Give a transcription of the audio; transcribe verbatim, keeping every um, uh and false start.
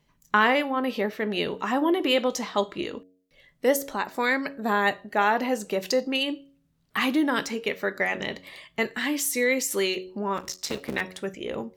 I want to hear from you. I want to be able to help you. This platform that God has gifted me, I do not take it for granted, and I seriously want to connect with you.